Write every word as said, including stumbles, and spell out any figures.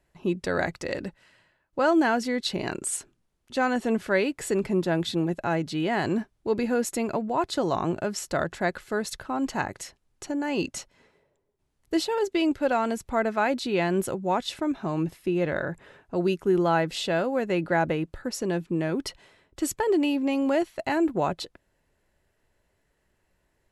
He directed. Well, now's your chance. Jonathan Frakes, in conjunction with I G N, will be hosting a watch-along of Star Trek First Contact tonight. The show is being put on as part of I G N's Watch From Home Theater, a weekly live show where they grab a person of note to spend an evening with and watch